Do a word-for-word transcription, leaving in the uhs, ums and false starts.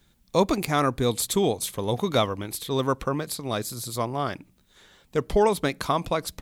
OpenCounter builds tools for local governments to deliver permits and licenses online. Their portals make complex